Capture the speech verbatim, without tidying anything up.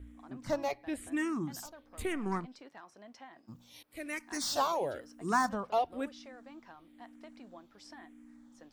Connect the snooze, ten more in two thousand ten. Connect the shower, lather up with share of income at fifty-one percent.